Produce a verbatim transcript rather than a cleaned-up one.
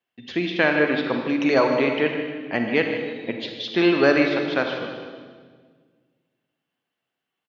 The three standard is completely outdated and yet it's still very successful.